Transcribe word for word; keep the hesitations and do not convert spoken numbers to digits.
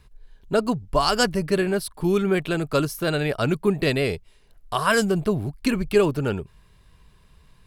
నాకు బాగా దగ్గరైన స్కూల్మేట్లను కలుస్తానని అనుకుంటేనే ఆనందంతో ఉక్కిరిబిక్కిరి అవుతున్నాను.